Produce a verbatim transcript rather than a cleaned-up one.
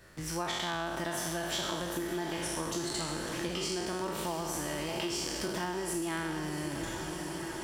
zwłaszcza teraz we wszechobecnych mediach społecznościowych, jakieś metamorfozy, jakieś totalne zmiany.